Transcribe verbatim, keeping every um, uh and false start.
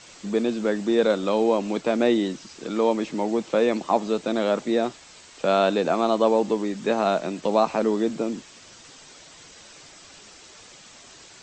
بنسبة كبيرة اللي هو متميز، اللي هو مش موجود في أي محافظة تانية غير فيها. فللأمانة ده برضه بيديها انطباع حلو جدا.